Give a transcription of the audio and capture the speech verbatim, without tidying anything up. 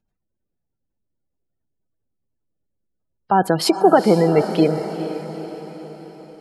맞아, 식구가 되는 느낌.